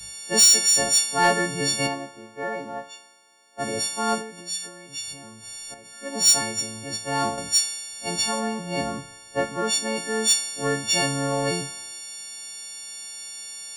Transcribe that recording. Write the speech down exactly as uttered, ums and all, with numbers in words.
This success bothered his relatives very much, and his father discouraged him by criticizing his ballads and telling him that verse makers were generally